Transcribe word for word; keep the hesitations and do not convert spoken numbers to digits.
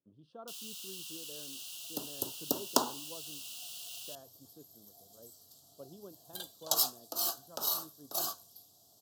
And he shot a few threes here, there, and, and there, and could make them, but he wasn't that consistent with it, right? But he went ten of twelve in that game. He shot twenty-three points.